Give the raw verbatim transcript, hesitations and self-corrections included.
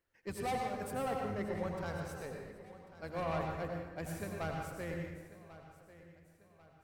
It's like, it's not like we make a one-time mistake. Like, oh, I, I, I sinned by mistake.